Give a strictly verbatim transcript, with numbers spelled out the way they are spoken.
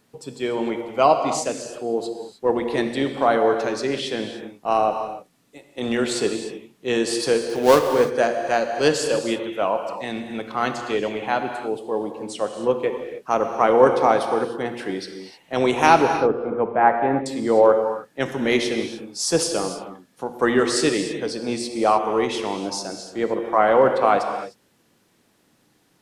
to do, and we've developed these sets of tools where we can do prioritization uh, in your city, is to, to work with that, that list that we had developed and, and the kinds of data, and we have the tools where we can start to look at how to prioritize where to plant trees. And we have the code that can go back into your information system for, for your city, because it needs to be operational in this sense, to be able to prioritize